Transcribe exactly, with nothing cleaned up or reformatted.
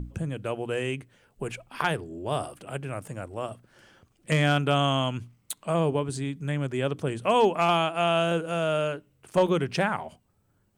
jalapeno deviled egg, which I loved. I did not think I'd love. And, um, oh, what was the name of the other place? Oh, uh, uh, uh, Fogo de Chao.